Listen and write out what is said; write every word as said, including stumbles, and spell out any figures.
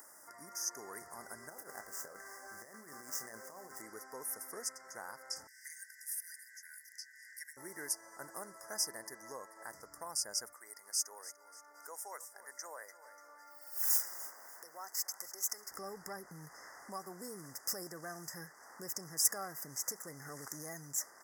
each story on another episode, then release an anthology with both the first draft and the final draft, giving readers an unprecedented look at the process of creating a story. Go forth and enjoy. They watched the distant glow brighten while the wind played around her, lifting her scarf and tickling her with the ends.